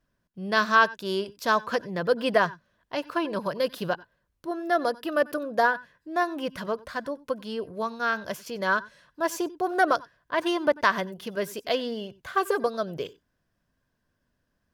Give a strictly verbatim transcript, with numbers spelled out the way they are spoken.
ꯅꯍꯥꯛꯀꯤ ꯆꯥꯎꯈꯠꯅꯕꯒꯤꯗ ꯑꯩꯈꯣꯏꯅ ꯍꯣꯠꯅꯈꯤꯕ ꯄꯨꯝꯅꯃꯛꯀꯤ ꯃꯇꯨꯡꯗ ꯅꯪꯒꯤ ꯊꯕꯛ ꯊꯥꯗꯣꯛꯄꯒꯤ ꯋꯥꯉꯥꯡ ꯑꯁꯤꯅ ꯃꯁꯤ ꯄꯨꯝꯅꯃꯛ ꯑꯔꯦꯝꯕ ꯇꯥꯍꯟꯈꯤꯕꯁꯤ ꯑꯩ ꯊꯥꯖꯕ ꯉꯝꯗꯦ꯫